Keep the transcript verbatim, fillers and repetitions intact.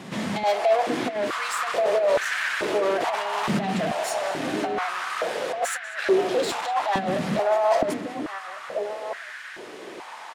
and they will prepare three simple wills for any veterans. Um, also, in case you don't know, there are